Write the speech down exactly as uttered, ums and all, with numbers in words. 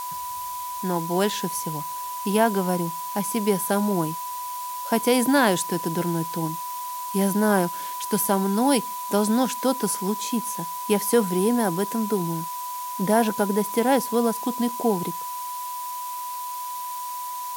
Но больше всего я говорю о себе самой. Хотя и знаю, что это дурной тон. Я знаю, что со мной должно что-то случиться. Я все время об этом думаю. Даже когда стираю свой лоскутный коврик.